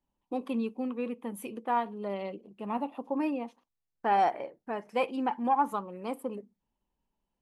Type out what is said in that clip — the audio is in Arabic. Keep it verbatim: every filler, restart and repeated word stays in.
ممكن يكون غير التنسيق بتاع ال الجامعات الحكومية، ف فتلاقي م معظم الناس اللي